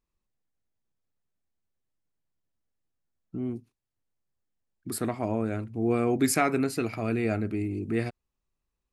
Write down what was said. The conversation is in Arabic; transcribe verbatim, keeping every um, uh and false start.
مم. بصراحة اه يعني هو وبيساعد الناس اللي حواليه يعني بي...